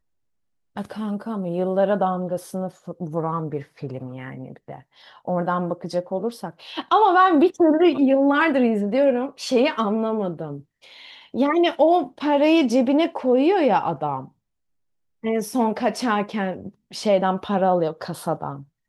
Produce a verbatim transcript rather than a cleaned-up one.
A, kankam yıllara damgasını f- vuran bir film yani bir de. Oradan bakacak olursak. Ama ben bir türlü yıllardır izliyorum. Şeyi anlamadım. Yani o parayı cebine koyuyor ya adam. En son kaçarken şeyden para alıyor kasadan.